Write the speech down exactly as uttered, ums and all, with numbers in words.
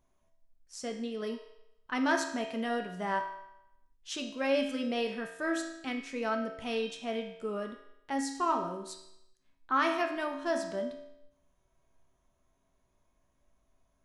said Neely. "I must make a note of that." She gravely made her first entry on the page headed "Good" as follows: "I have no husband,